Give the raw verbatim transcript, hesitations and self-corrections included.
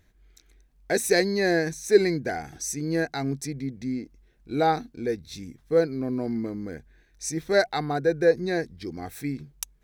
Esia nye silinda si nye aŋutiɖiɖi la le dzi ƒe nɔnɔme me si ƒe amadede nye dzomafi.